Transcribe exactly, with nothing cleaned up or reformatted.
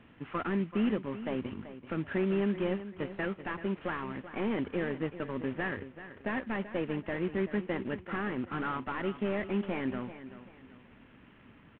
For unbeatable savings, from premium gifts to show-stopping flowers and irresistible desserts, start by saving thirty-three percent with Prime on all body care and candles.